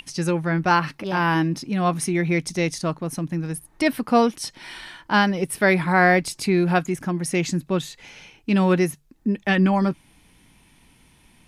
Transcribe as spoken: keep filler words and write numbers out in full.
messages over and back. Yeah. And, you know, obviously you're here today to talk about something that is difficult and it's very hard to have these conversations, but, you know, it is a normal